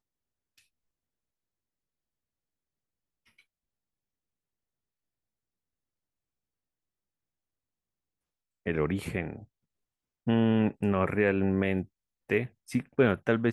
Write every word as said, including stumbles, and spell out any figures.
El origen. Mm, no realmente. Sí, bueno, tal vez